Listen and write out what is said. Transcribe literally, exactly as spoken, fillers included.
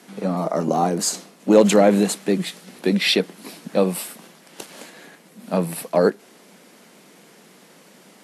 you know, our lives. We'll drive this big, big ship of of art